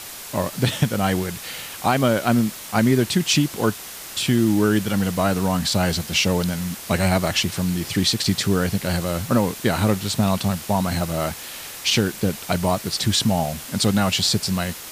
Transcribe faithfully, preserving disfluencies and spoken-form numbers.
or than I would. I'm a I'm I'm either too cheap or too worried that I'm going to buy the wrong size at the show, and then like I have actually from the three sixty tour, I think I have a or no yeah How to Dismantle an Atomic Bomb. I have a shirt that I bought that's too small, and so now it just sits in my